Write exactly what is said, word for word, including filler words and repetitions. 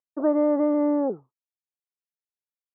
Doo-ba-doo-doo.